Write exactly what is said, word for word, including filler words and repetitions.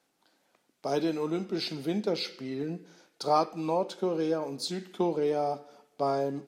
Bei den Olympischen Winterspielen traten Nordkorea und Südkorea beim